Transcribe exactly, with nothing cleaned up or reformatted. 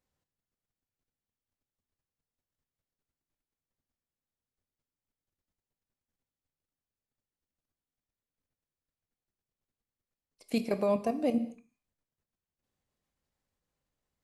Fica bom também.